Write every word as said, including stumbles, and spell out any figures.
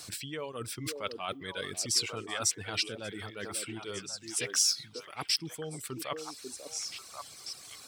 vier oder fünf Quadratmeter. Jetzt siehst du schon die ersten Hersteller, die haben da gefühlte sechs Abstufungen, fünf Abstufungen.